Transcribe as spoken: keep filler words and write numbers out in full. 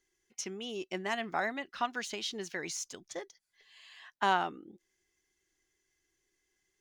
to me, in that environment, conversation is very stilted. Um,